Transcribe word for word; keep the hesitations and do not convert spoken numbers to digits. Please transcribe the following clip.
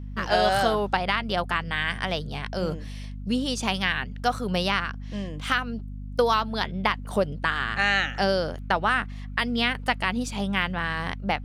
เออคือไปด้านเดียวกันนะอะไรเงี้ยเออวิธีใช้งานก็คือไม่ยากทำตัวเหมือนดัดขนตาเออแต่ว่าอันเนี้ยจากการที่ใช้งานมาแบบ